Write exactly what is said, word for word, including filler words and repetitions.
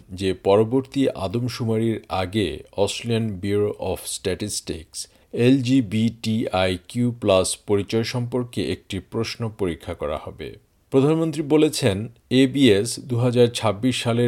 যে পরবর্তী আদমশুমারির আগে Australian bureau of statistics L G B T I Q plus পরিচয় সম্পর্কে একটি প্রশ্ন পরীক্ষা করা হবে। প্রধানমন্ত্রী বলেছেন, এ বি এস দু হাজার ছাব্বিশ সালের